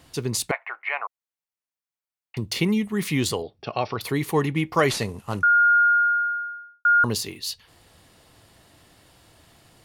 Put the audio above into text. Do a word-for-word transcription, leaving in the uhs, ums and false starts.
of Inspector General. Continued refusal to offer three forty B pricing on pharmacies.